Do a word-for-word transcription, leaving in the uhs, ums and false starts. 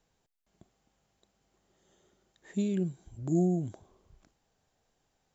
фильм бум